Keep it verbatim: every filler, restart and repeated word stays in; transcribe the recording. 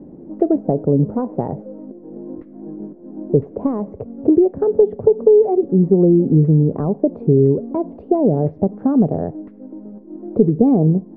the recycling process. This task can be accomplished quickly and easily using the alpha two F T I R spectrometer. To begin,